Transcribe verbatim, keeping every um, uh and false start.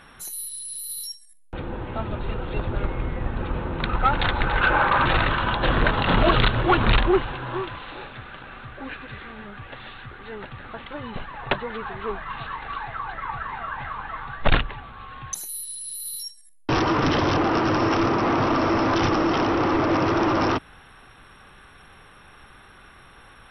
Там вообще интересная сказка. Ой, ой, ой! Господи, Женя, остановись. Идем выйдем, Жень.